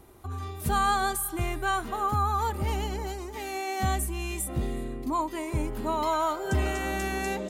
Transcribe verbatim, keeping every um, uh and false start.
فصل بهار عزیز موقع کاره